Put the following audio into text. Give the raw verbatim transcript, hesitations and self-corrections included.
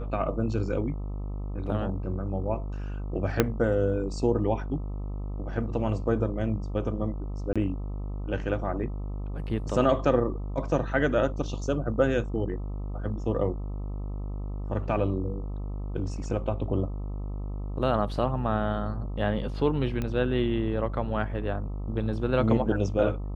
بتاع افنجرز قوي، اللي هم تمام. متجمعين مع بعض. وبحب آه، ثور لوحده. وبحب طبعا سبايدر مان. سبايدر مان بالنسبه لي لا خلاف عليه. اكيد بس انا طبعا. اكتر اكتر حاجه، ده اكتر شخصيه بحبها هي ثور يعني. بحب ثور قوي. اتفرجت على ال- السلسله بتاعته كلها. لا انا بصراحه ما يعني ثور مش بالنسبه لي رقم واحد، يعني بالنسبه لي رقم مين واحد بالنسبه لك؟